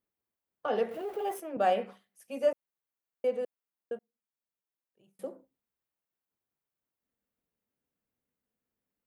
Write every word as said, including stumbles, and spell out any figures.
Olha, para mim parece-me bem. Se quiser ter isso,